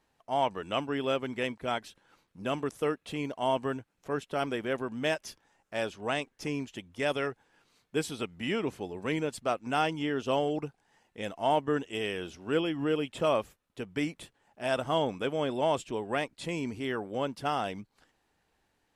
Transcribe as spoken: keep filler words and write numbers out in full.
Auburn. Number eleven Gamecocks, number thirteen Auburn. First time they've ever met as ranked teams together. This is a beautiful arena. It's about nine years old, and Auburn is really, really tough to beat at home. They've only lost to a ranked team here one time.